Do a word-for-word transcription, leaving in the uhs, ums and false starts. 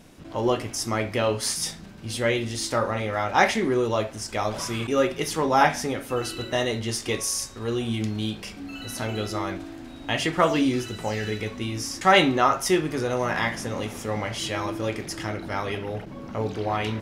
Oh look, it's my ghost. He's ready to just start running around. I actually really like this galaxy. Like, it's relaxing at first, but then it just gets really unique as time goes on. I should probably use the pointer to get these. Try not to, because I don't want to accidentally throw my shell. I feel like it's kind of valuable. I will blind